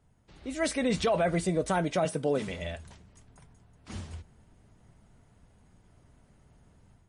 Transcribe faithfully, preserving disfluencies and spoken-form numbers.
He's risking his job every single time he tries to bully me here.